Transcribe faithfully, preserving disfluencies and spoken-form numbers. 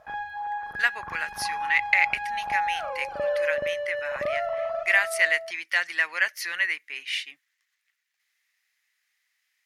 La popolazione è etnicamente e culturalmente varia grazie alle attività di lavorazione dei pesci.